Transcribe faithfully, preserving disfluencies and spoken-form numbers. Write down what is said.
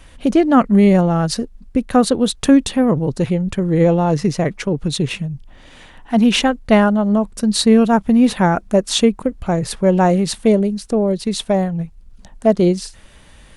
He did not realise it because it was too terrible to him to realise his actual position, and he shut down and locked and sealed up in his heart that secret place where lay his feelings towards his family, that is,